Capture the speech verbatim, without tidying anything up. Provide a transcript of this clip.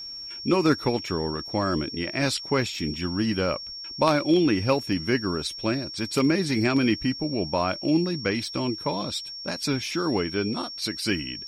Know their cultural requirement. You ask questions. You read up. Buy only healthy, vigorous plants. It's amazing how many people will buy only based on cost. That's a sure way to not succeed.